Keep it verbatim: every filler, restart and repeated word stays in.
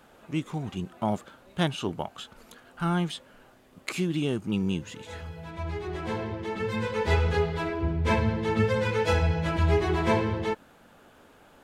recording of Pencil Box. Hives, cue the opening music.